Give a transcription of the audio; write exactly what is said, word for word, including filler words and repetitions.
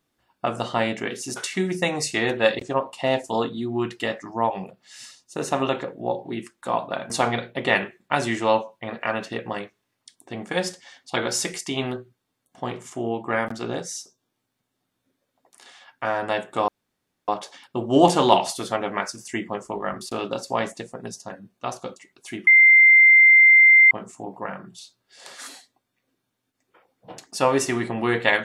of the hydrates. There's two things here that if you're not careful you would get wrong. So let's have a look at what we've got then. So I'm going to, again, as usual, I'm going to annotate my thing first. So I've got sixteen point four grams of this. And I've got the water lost was going to have a mass of three point four grams. So that's why it's different this time. That's got three point four grams. So obviously we can work out